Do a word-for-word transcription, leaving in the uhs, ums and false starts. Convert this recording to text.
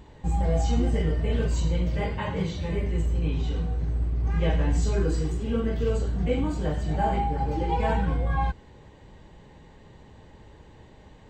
Instalaciones del Hotel Occidental at Xcaret Destination. Y a tan solo seis kilómetros vemos la ciudad de Playa del Carmen.